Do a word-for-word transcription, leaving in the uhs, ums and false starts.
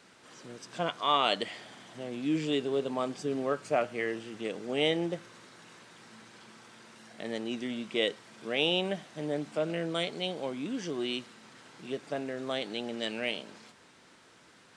So it's kind of odd. Now, usually the way the monsoon works out here is you get wind, and then either you get rain and then thunder and lightning, or usually you get thunder and lightning and then rain.